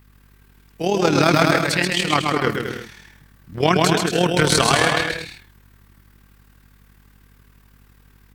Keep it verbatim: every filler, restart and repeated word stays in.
All the love and attention I could have wanted or desired,